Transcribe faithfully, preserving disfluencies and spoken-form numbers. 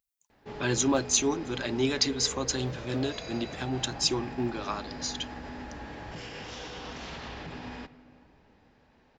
Bei der Summation wird ein negatives Vorzeichen verwendet, wenn die Permutation ungerade ist.